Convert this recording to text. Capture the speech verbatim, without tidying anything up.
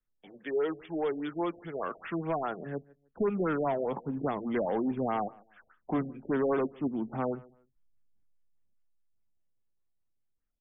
别说一说去哪儿吃饭，你还真的让我很想聊一下关于这边的自助餐。